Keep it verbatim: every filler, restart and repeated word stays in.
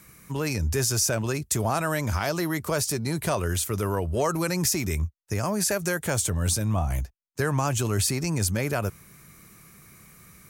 and disassembly to honoring highly requested new colors for their award-winning seating, they always have their customers in mind. Their modular seating is made out of